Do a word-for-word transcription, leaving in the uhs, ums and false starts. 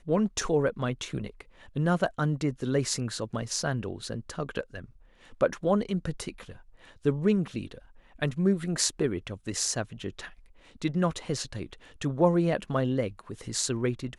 One tore at my tunic, another undid the lacings of my sandals and tugged at them, but one in particular, the ringleader and moving spirit of this savage attack, did not hesitate to worry at my leg with his serrated